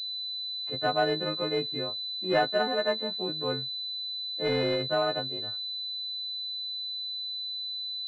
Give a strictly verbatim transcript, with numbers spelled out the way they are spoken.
Estaba dentro del colegio y atrás de la cancha de fútbol eh, estaba la cantina.